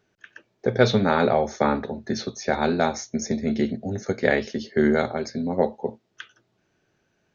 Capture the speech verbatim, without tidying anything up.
Der Personalaufwand und die Soziallasten sind hingegen unvergleichlich höher als in Marokko.